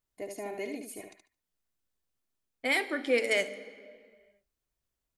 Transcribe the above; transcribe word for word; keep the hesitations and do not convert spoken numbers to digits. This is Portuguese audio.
Deve ser uma delícia. É, porque é,